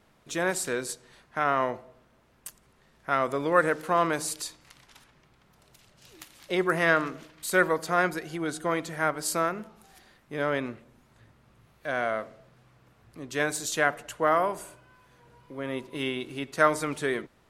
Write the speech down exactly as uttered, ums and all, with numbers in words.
Genesis, how, how the Lord had promised Abraham several times that he was going to have a son. You know, in, uh, in Genesis chapter twelve, when he, he, he tells him to